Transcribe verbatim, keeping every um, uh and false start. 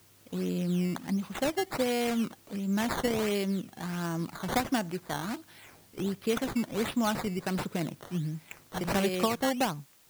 אני חושבת שמה שהחשש מהבדיקה, כי יש שמועה שהיא בדיקה מסוכנת. אפשר לתקור את העובר.